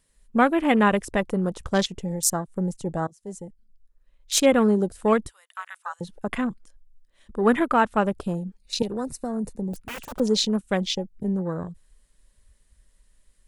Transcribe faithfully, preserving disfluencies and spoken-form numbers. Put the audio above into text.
Margaret had not expected much pleasure to herself from Mister Bell's visit. She had only looked forward to it on her father's account. But when her godfather came, she at once fell into the most natural position of friendship in the world.